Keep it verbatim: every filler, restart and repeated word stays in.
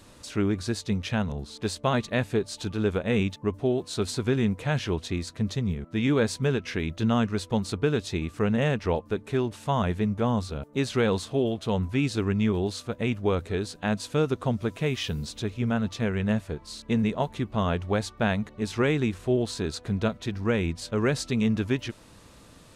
through existing channels. Despite efforts to deliver aid, reports of civilian casualties continue. The U S military denied responsibility for an airdrop that killed five in Gaza. Israel's halt on visa renewals for aid workers adds further complications to humanitarian efforts. In the occupied West Bank, Israeli forces conducted raids, arresting individuals